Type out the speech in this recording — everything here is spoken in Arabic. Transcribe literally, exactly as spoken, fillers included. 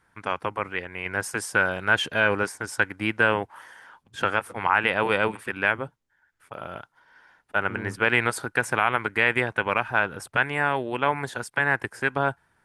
تعتبر يعني ناس لسه ناشئة وناس لسه جديدة وشغفهم عالي قوي قوي في اللعبة. ف... فأنا مم. بالنسبة لي نسخة كأس العالم الجاية دي هتبقى رايحة لأسبانيا، ولو مش أسبانيا هتكسبها